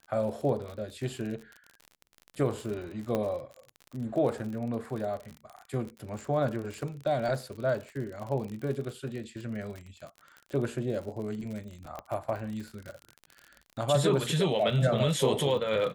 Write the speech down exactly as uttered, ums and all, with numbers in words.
还有获得的，其实就是一个你过程中的附加品吧。就怎么说呢，就是生不带来死不带去，然后你对这个世界其实没有影响，这个世界也不会因为你哪怕发生一丝改变，哪怕这个其实我们我们所做的